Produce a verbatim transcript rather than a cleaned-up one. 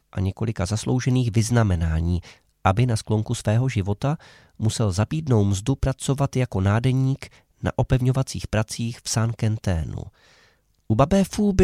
a několika zasloužených vyznamenání, aby na sklonku svého života musel za bídnou mzdu pracovat jako nádeník na opevňovacích pracích v Saint-Quentin. U Babéfů